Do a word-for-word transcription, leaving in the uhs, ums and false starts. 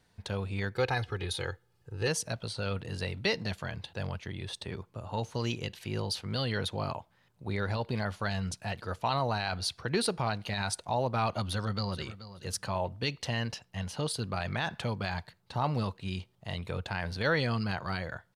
Toe here, Good Times producer. This episode is a bit different than what you're used to, but hopefully it feels familiar as well. We are helping our friends at Grafana Labs produce a podcast all about observability. observability. It's called Big Tent, and it's hosted by Matt Toback, Tom Wilkie, and Go Times' very own Matt Ryer.